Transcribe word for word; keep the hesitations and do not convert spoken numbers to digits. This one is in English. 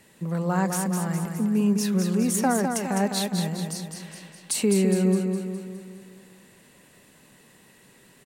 Relax the mind. It means release our attachment to